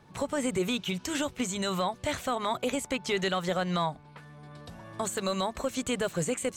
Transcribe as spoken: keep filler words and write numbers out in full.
Proposer des véhicules toujours plus innovants, performants et respectueux de l'environnement. En ce moment, profitez d'offres exceptionnelles